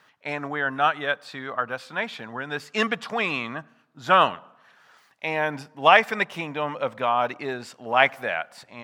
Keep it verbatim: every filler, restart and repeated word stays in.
and we are not yet to our destination. We're in this in-between zone. And life in the kingdom of God is like that.